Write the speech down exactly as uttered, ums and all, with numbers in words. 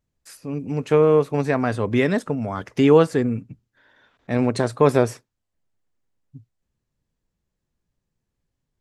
Son muchos, ¿cómo se llama eso? Bienes como activos en, en muchas cosas.